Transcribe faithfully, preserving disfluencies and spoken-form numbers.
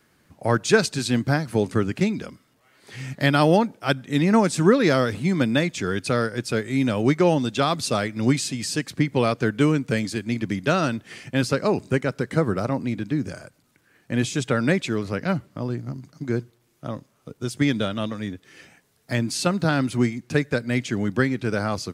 are just as impactful for the kingdom. And I want, I, and you know, it's really our human nature. It's our, it's our, you know, we go on the job site and we see six people out there doing things that need to be done, and it's like, oh, they got that covered. I don't need to do that. And it's just our nature. It's like, oh, I'll leave. I'm, I'm good. I don't. This being done. I don't need it. And sometimes we take that nature and we bring it to the house of